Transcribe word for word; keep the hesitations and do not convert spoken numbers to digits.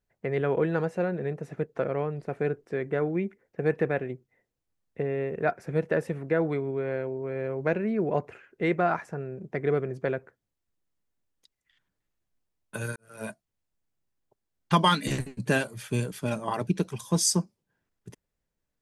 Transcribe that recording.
يعني لو قلنا مثلا ان انت سافرت طيران، سافرت جوي، سافرت بري، إيه لا سافرت اسف جوي و- و- وبري وقطر، ايه بقى احسن تجربة بالنسبة لك؟ آه، طبعا انت في في عربيتك الخاصه